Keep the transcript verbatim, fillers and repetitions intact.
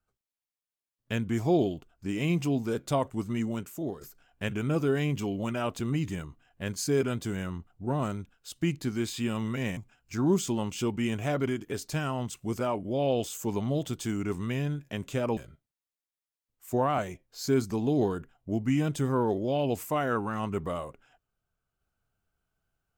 And behold, the angel that talked with me went forth, and another angel went out to meet him, and said unto him, Run, speak to this young man, Jerusalem shall be inhabited as towns without walls for the multitude of men and cattle. For I, says the Lord, will be unto her a wall of fire round about,